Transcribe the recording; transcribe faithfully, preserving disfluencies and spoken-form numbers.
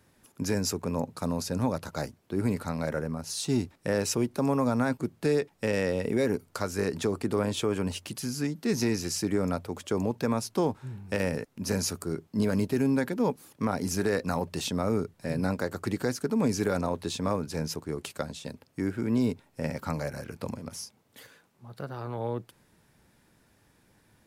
喘息の可能性の方が高いというふうに考えられますし、えー、そういったものがなくて、えー、いわゆる風邪上気道炎症状に引き続いてゼーゼーするような特徴を持ってますと、うん、えー、喘息には似てるんだけど、まあ、いずれ治ってしまう、えー、何回か繰り返すけどもいずれは治ってしまう喘息様気管支炎というふうに、えー、考えられると思います。まあ、ただあの